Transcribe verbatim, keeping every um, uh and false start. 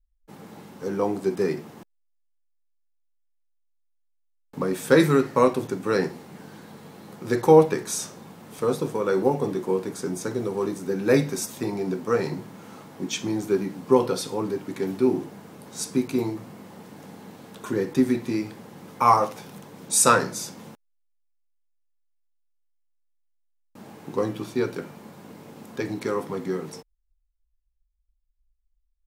along the day. My favorite part of the brain, the cortex. First of all, I work on the cortex, and second of all, it's the latest thing in the brain, which means that it brought us all that we can do. Speaking, creativity, art, science. Going to theater, taking care of my girls.